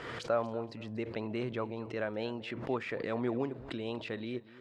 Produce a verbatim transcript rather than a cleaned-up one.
gostava muito de depender de alguém inteiramente. Poxa, é o meu único cliente ali.